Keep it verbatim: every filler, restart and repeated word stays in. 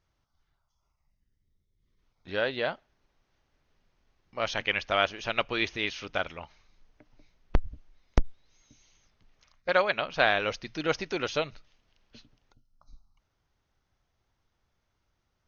Ya, ya. O sea que no estabas, o sea, no pudiste disfrutarlo. Pero bueno, o sea, los títulos, títulos son.